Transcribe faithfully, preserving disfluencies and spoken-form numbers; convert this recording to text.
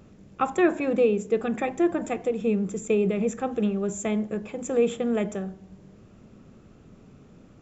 After a few days, the contractor contacted him to say that his company was sent a cancellation letter